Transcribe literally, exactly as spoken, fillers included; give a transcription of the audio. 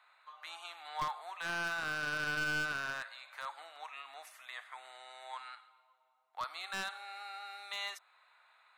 ربهم وأولئك هم المفلحون ومن الناس